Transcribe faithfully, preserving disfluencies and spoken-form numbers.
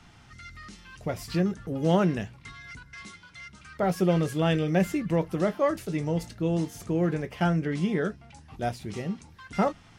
Question one. Barcelona's Lionel Messi broke the record for the most goals scored in a calendar year last weekend. How